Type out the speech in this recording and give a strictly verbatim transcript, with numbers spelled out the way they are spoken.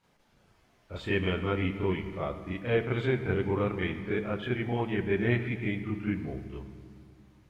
Assieme al marito, infatti, è presente regolarmente a cerimonie benefiche in tutto il mondo.